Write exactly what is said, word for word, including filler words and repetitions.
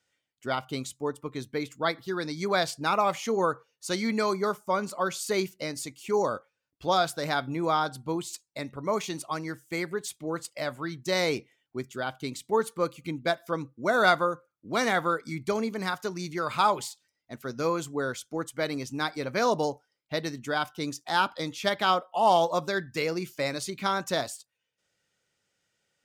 DraftKings Sportsbook is based right here in the U S, not offshore, so you know your funds are safe and secure. Plus, they have new odds, boosts, and promotions on your favorite sports every day. With DraftKings Sportsbook, you can bet from wherever, whenever. You don't even have to leave your house. And for those where sports betting is not yet available, head to the DraftKings app and check out all of their daily fantasy contests.